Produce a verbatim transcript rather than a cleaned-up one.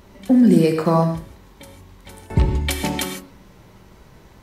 U mlijeko.